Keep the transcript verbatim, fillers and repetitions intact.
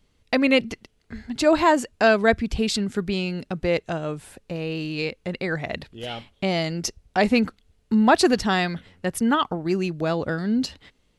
I mean, it. Joe has a reputation for being a bit of a an airhead. Yeah. And I think much of the time that's not really well earned.